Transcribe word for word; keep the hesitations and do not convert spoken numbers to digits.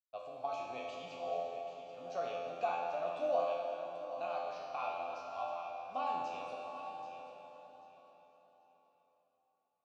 那风花雪月啤酒，什么事儿也不干，在那坐着，那个是大佬的耍法，慢节奏。